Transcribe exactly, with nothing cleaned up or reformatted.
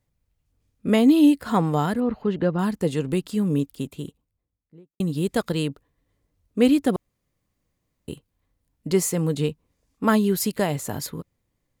मैंने एक हमवार और खुशगवार तजुर्बे की उम्मीद की थी, लेकिन ये तकरीब मेरी तबाही जिससे मुझे मायूसी का एहसास हुआ।